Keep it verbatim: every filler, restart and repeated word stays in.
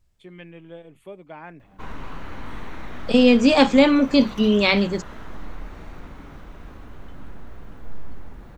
من الفرجة عنها. هي دي افلام ممكن يعني